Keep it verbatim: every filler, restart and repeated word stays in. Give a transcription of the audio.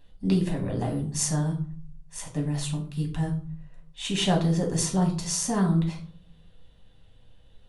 "Leave her alone, sir," said the restaurant-keeper. "She shudders at the slightest sound."